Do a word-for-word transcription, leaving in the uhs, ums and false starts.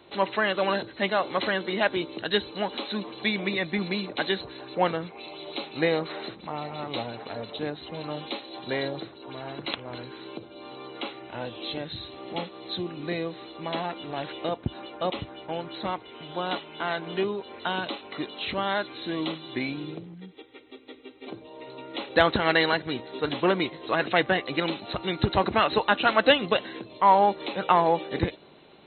my friends. I want to hang out with my friends, be happy. I just want to be me and do me. I just want to live my life. I just want to live my life. I just want to live my life up, up on top where I knew I could try to be. Downtown ain't like me, so they bullied me, so I had to fight back and get them something to talk about. So I tried my thing, but all in all, it didn't.